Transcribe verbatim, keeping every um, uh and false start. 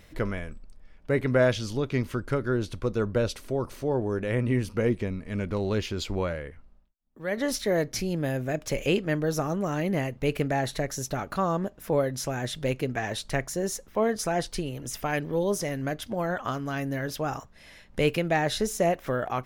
come in. Bacon Bash is looking for cookers to put their best fork forward and use bacon in a delicious way. Register a team of up to eight members online at baconbashtexas.com forward slash baconbashtexas forward slash teams. Find rules and much more online there as well. Bacon Bash is set for October